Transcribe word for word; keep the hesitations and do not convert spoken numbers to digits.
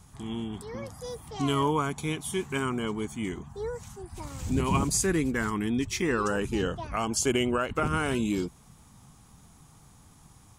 Mm. You sit down. No, I can't sit down there with you. You sit down. No, I'm sitting down in the chair you right here. Down. I'm sitting right behind you.